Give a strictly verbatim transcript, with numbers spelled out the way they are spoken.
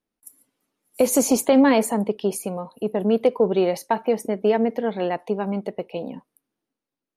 Este sistema es antiquísimo y permite cubrir espacios de diámetro relativamente pequeño.